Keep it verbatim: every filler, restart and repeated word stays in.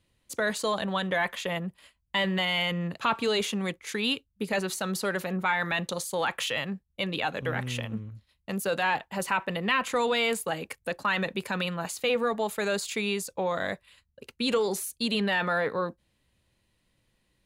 dispersal in one direction and then population retreat because of some sort of environmental selection in the other direction. Mm. And so that has happened in natural ways, like the climate becoming less favorable for those trees, or like beetles eating them, or, or